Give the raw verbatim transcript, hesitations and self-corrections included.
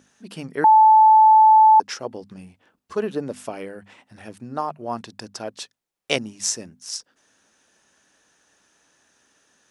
became irritated that troubled me, put it in the fire, and have not wanted to touch any since.